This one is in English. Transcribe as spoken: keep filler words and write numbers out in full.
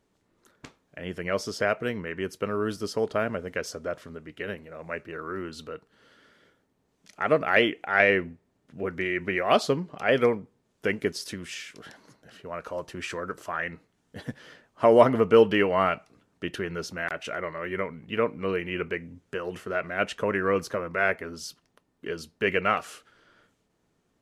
Anything else is happening? Maybe it's been a ruse this whole time. I think I said that from the beginning. You know, it might be a ruse, but I don't. I I would be be awesome. I don't think it's too. Sh- if you want to call it too short, fine. How long of a build do you want between this match? I don't know. You don't. You don't really need a big build for that match. Cody Rhodes coming back is is big enough.